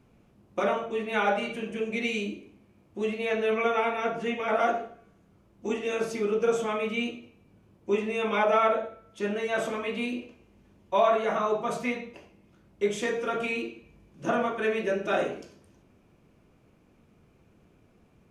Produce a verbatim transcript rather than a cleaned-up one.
परम पूजनीय आदि चुनचुनगिरी, पूजनीय निर्मला नाथ जी महाराज, पूजनीय शिव रुद्र स्वामी जी, पूजनीय मादार चन्नैया स्वामी जी और यहाँ उपस्थित एक क्षेत्र की धर्म प्रेमी जनताएं,